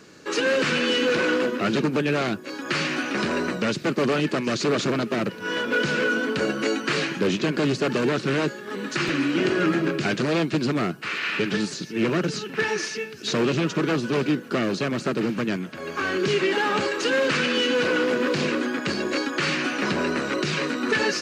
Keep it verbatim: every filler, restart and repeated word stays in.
Ens acompanyarà Desperta Nit amb la seva segona part. Desitjant que hagi estat del vostre dret. Ens veurem fins demà. Fins llavors, salutacions cordials de tot l'equip que els hem estat acompanyant.